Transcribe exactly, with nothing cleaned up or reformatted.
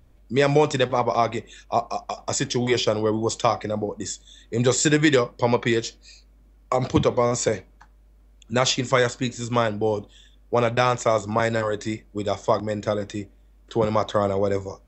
Me and Monty never have a, a, a, a situation where we was talking about this. Him just see the video on my page and put up and say, Nashin Fire speaks his mind about one of dancers minority with a fag mentality to one matter or whatever.